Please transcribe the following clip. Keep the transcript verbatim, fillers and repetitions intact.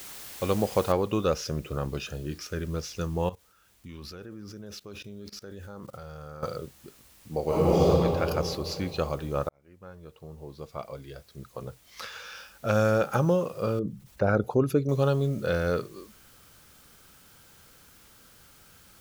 حالا مخاطبا دو دسته میتونن باشن، یک سری مثل ما یوزر بیزینس باشیم، یک سری هم با قول مخاطبای تخصصی که حالا یا رقیبن یا تو اون حوزه فعالیت میکنن. اما در کل فکر میکنم این